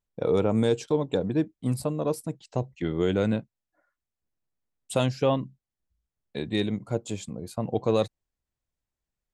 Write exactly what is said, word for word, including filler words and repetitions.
Ya öğrenmeye açık olmak yani. Bir de insanlar aslında kitap gibi böyle hani sen şu an e, diyelim kaç yaşındaysan o kadar